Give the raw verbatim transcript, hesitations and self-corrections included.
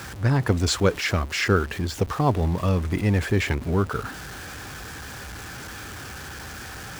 Back of the sweatshop shirt is the problem of the inefficient worker.